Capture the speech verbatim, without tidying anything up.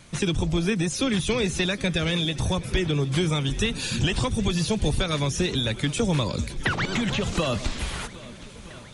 C'est de proposer des solutions et c'est là qu'interviennent les trois P de nos deux invités. Les trois propositions pour faire avancer la culture au Maroc. Culture pop.